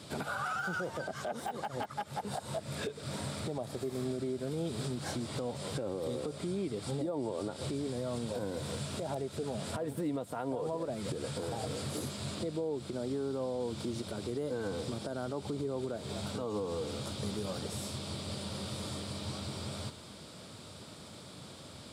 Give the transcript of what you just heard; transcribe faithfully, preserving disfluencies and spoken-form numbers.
でまあそこに緑色に道と、えー、と ティー ですね。よん号な ティー のよん号、うん、でハリツもハリツ今さん号さん号ぐらいで、うん、はい、で棒機の誘導機仕掛けで、うん、またなろくキロぐらいが勝てるようです。